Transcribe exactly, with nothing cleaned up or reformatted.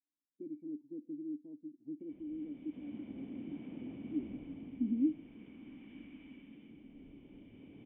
kérdés ennek a következő része az, hogy hogy keresztül végezték át.